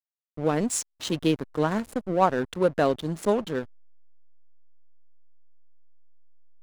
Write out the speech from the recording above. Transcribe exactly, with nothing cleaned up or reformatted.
Once she gave a glass of water to a Belgian soldier.